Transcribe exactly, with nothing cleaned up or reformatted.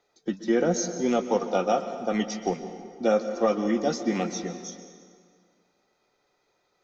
Espitlleres i una porta d'arc de mig punt, de reduïdes dimensions.